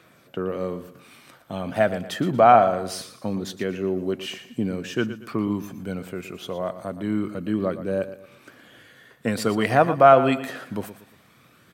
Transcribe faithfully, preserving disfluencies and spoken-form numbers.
of um, having two buys on the schedule, which, you know, should prove beneficial. So I, I do I do like that. And so we have a bye week before.